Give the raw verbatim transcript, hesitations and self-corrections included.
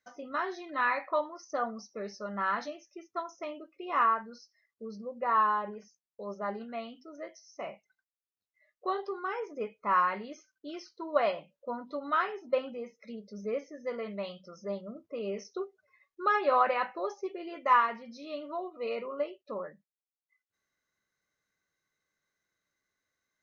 imaginar como são os personagens que estão sendo criados, os lugares, os alimentos, etcétera. Quanto mais detalhes, isto é, quanto mais bem descritos esses elementos em um texto, maior é a possibilidade de envolver o leitor.